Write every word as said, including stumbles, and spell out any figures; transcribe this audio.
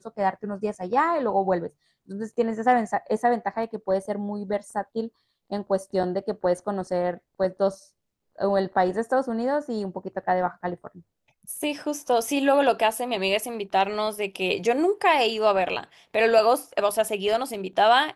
quedarte unos días allá y luego vuelves. Entonces tienes esa, esa ventaja de que puedes ser muy versátil en cuestión de que puedes conocer pues dos, el país de Estados Unidos y un poquito acá de Baja California. Sí, justo. Sí, luego lo que hace mi amiga es invitarnos de que yo nunca he ido a verla, pero luego, o sea, seguido nos invitaba